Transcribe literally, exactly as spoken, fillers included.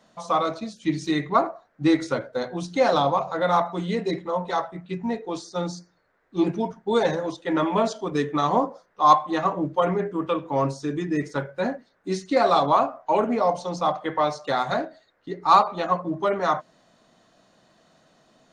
सारा चीज फिर से एक बार देख सकते हैं। उसके अलावा अगर आपको ये देखना हो कि आपके कितने क्वेश्चंस इनपुट हुए हैं, उसके नंबर्स को देखना हो, तो आप यहाँ ऊपर में टोटल काउंट से भी देख सकते हैं। इसके अलावा और भी ऑप्शंस आपके पास क्या है कि आप यहाँ ऊपर में आप